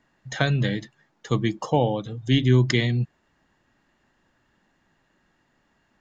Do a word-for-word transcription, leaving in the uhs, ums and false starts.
intended to be called video game